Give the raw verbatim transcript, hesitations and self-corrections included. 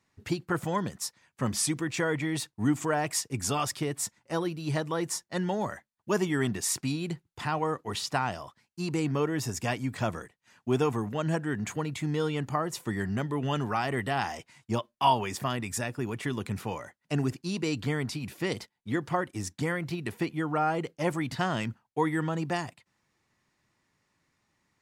Peak performance from superchargers, roof racks, exhaust kits, L E D headlights, and more. Whether you're into speed, power, or style, eBay Motors has got you covered. With over one hundred twenty-two million parts for your number one ride or die, you'll always find exactly what you're looking for. And with eBay Guaranteed Fit, your part is guaranteed to fit your ride every time or your money back.